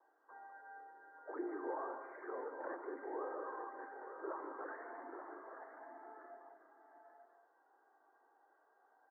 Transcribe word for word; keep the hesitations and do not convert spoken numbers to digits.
We watch your epic world slumbering.